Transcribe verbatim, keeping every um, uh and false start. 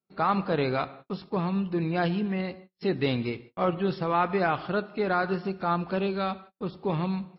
काम करेगा उसको हम दुनिया ही में से देंगे, और जो सवाब आखिरत के इरादे से काम करेगा उसको हम